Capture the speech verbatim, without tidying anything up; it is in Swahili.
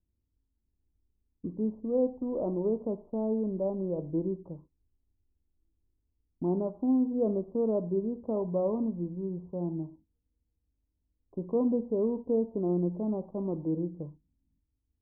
Mpishi wetu ameweka chai ndani ya birika. Mwanafunzi amechora birika ubaoni vizuri sana. Kikombe cheupe kinaonekana kama birika.